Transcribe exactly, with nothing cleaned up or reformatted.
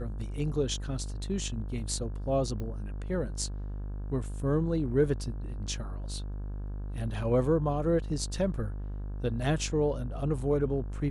of the English Constitution gave so plausible an appearance, were firmly riveted in Charles, and however moderate his temper, the natural and unavoidable pre